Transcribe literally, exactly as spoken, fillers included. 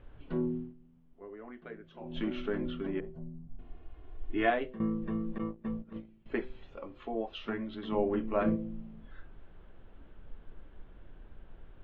where we only play the top two strings for the E. The A, fifth and fourth strings is all we play.